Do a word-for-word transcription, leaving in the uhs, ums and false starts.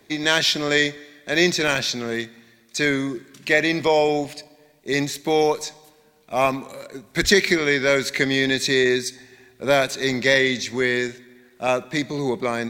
nationally and internationally to get involved in sport, um, particularly those communities that engage with uh, people who are blind.